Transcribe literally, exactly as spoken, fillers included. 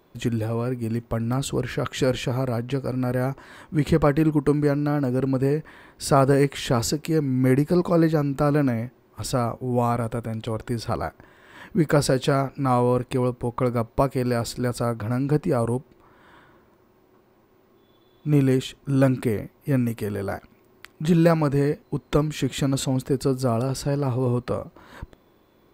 जिल्ह्यावर गेली पन्नास वर्ष अक्षरशः राज्य करणाऱ्या विखे पाटील कुटुंबियांना नगरमध्ये साधं एक शासकीय मेडिकल कॉलेज आणता आलं नाही असा वार आता त्यांच्यावरती झाला आहे. विकासाच्या नावावर केवळ पोकळ गप्पा केल्या असल्याचा घणंगती आरोप निलेश लंके यांनी केलेला आहे. जिल्ह्यामध्ये उत्तम शिक्षण संस्थेचं जाळं असायला हवं होतं,